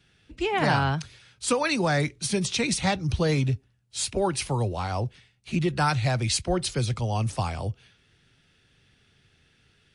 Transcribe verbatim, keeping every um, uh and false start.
Yeah. yeah. So anyway, since Chase hadn't played sports for a while, he did not have a sports physical on file.